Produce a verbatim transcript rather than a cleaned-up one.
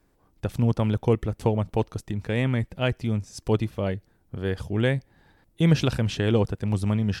תפנו אותם לכל פלטפורמת פודקאסטים קיימת, אייטיונס, ספוטיפיי וכו'. אם יש לכם שאלות, אתם מוזמנים